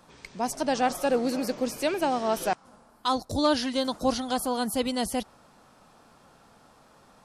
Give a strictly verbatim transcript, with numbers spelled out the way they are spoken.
Басқа да жарыстарды өзімізді көрсетеміз, Алла қаласа. Ал қола жүлдені қоржынға салған Сабина Сәр